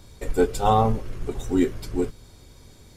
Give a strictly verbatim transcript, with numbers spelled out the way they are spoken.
At that time, bequeathed with